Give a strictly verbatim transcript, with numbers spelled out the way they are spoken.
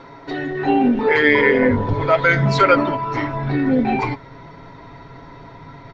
E una benedizione a tutti.